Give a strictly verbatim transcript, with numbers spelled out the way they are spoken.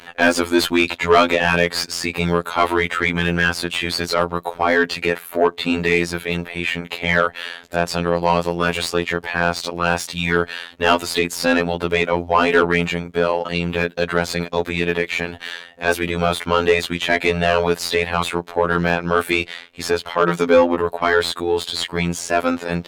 As of this week, drug addicts seeking recovery treatment in Massachusetts are required to get fourteen days of inpatient care. That's under a law the legislature passed last year. Now the state Senate will debate a wider-ranging bill aimed at addressing opiate addiction. As we do most Mondays, we check in now with State House reporter Matt Murphy. He says part of the bill would require schools to screen seventh and